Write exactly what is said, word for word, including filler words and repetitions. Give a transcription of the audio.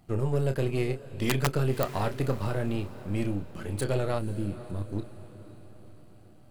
రుణం వల్ల కలిగే దీర్ఘకాలిక ఆర్థిక భారాన్ని మీరు భరించగలరా అన్నది మాకు